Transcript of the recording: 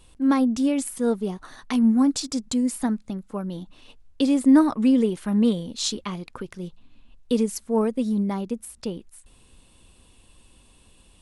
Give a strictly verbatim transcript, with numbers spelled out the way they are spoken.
My dear Sylvia, I want you to do something for me. It is not really for me, she added quickly. It is for the United States.